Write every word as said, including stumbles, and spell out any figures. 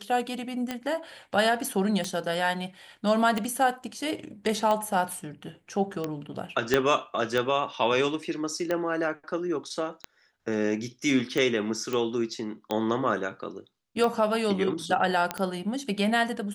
geri bindirdiler. Bayağı bir sorun yaşadı. Yani normalde bir saatlik şey beş altı saat sürdü. Çok yoruldular. Acaba acaba havayolu firmasıyla mı alakalı yoksa e, gittiği ülkeyle Mısır olduğu için onunla mı alakalı? Yok, hava Biliyor yoluyla musun? alakalıymış ve genelde de bu